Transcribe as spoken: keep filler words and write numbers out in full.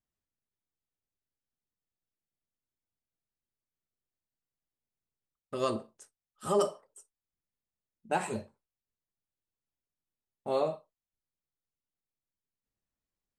غلط. غلط. نحلة. اه.